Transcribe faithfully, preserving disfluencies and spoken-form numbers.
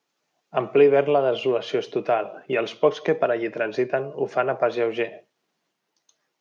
En ple hivern la desolació és total, i els pocs que per allí transiten ho fan a pas lleuger.